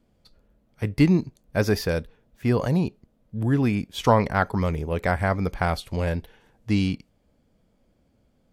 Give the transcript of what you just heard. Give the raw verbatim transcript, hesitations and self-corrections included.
I didn't, as I said, feel any really strong acrimony like I have in the past when the